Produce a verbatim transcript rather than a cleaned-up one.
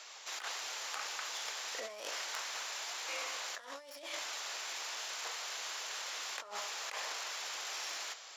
Like, uh, what is it? Oh.